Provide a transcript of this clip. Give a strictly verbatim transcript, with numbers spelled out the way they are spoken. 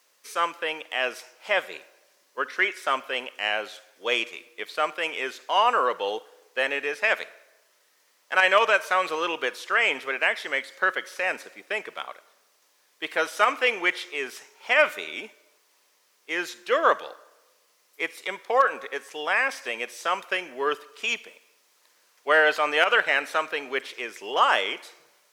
something as heavy or treat something as weighty. If something is honorable, then it is heavy. And I know that sounds a little bit strange, but it actually makes perfect sense if you think about it. Because something which is heavy is durable. It's important, it's lasting, it's something worth keeping. Whereas on the other hand, something which is light